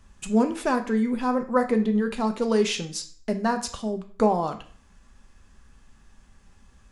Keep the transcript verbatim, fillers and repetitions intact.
There's one factor you haven't reckoned in your calculations, and that's called God.